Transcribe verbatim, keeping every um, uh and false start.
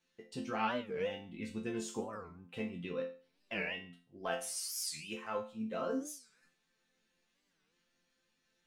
to drive and is within a score, and can you do it? And let's see how he does.